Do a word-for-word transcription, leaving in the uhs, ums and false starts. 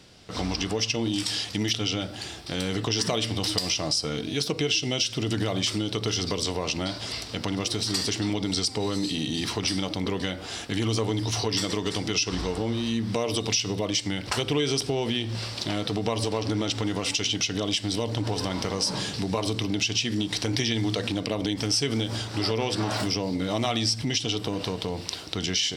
Taką możliwością i, i myślę, że wykorzystaliśmy tą swoją szansę. Jest to pierwszy mecz, który wygraliśmy, to też jest bardzo ważne, ponieważ to jest, jesteśmy młodym zespołem i, i wchodzimy na tą drogę, wielu zawodników wchodzi na drogę tą pierwszoligową i bardzo potrzebowaliśmy. Gratuluję zespołowi, to był bardzo ważny mecz, ponieważ wcześniej przegraliśmy z Wartą Poznań, teraz był bardzo trudny przeciwnik, ten tydzień był taki naprawdę intensywny, dużo rozmów, dużo analiz. Myślę, że to, to, to, to gdzieś